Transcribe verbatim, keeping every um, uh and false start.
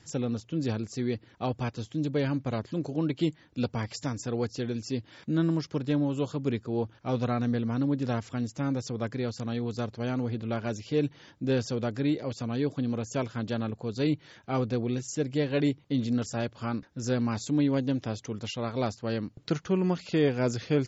سلنه ستونزې حل شوي او پاته ستونزې به هم په راتلونکو غونډو کې له پاکستان سره وڅېړل شي. نن موږ پر دې موضوع خبرې کوو او درانه میلمانه مو دي د افغانستان د سوداګرۍ او صنایعو وزارت ویان وحید الله غازي خیل، د سوداګرۍ او صنایعو خونی مرستیال خان جان الکوزی او د ولس جرګې غړي انجینر صاحب خان. زه معصوم یو دم تاسو ټول ته ښه راغلاست وایم. تر ټولو مخکې غازي خیل